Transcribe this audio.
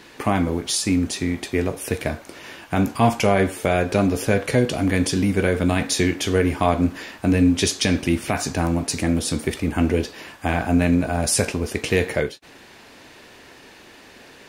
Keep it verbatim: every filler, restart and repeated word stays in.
primer, which seemed to, to be a lot thicker. Um, after I've uh, done the third coat, I'm going to leave it overnight to, to really harden, and then just gently flat it down once again with some fifteen hundred, uh, and then uh, settle with the clear coat.